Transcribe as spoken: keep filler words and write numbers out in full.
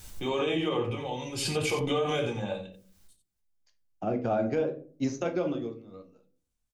Bir orayı gördüm. Onun dışında çok görmedim yani. Ha kanka Instagram'da gördün herhalde.